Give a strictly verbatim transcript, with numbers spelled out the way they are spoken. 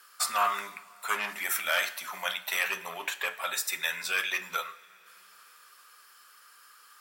Maßnahmen können wir vielleicht die humanitäre Not der Palästinenser lindern?